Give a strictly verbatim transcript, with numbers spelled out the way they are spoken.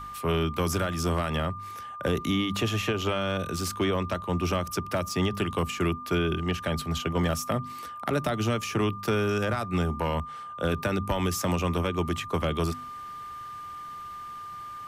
w, do zrealizowania. I cieszę się, że zyskuje on taką dużą akceptację nie tylko wśród mieszkańców naszego miasta, ale także wśród radnych, bo ten pomysł samorządowego Bycikowego